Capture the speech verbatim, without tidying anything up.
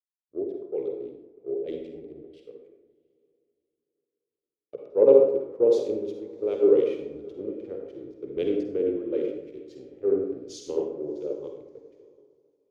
water quality, or aging infrastructure. A product of cross-industry collaboration, the tool captures the many-to-many relationships inherent in the smart water architecture.